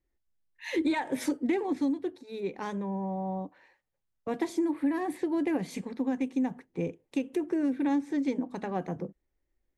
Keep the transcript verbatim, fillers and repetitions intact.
いや、そでもその時、あのー私のフランス語では仕事ができなくて、結局フランス人の方々と